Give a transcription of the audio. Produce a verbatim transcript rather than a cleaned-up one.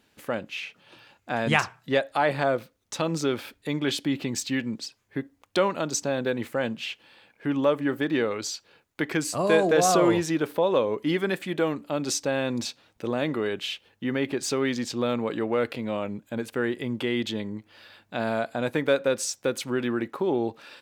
French. And yeah. yet I have tons of English-speaking students who don't understand any French, who love your videos because oh, they're, they're so easy to follow. Even if you don't understand the language, you make it so easy to learn what you're working on, and it's very engaging. Uh, and I think that that's that's really, really cool.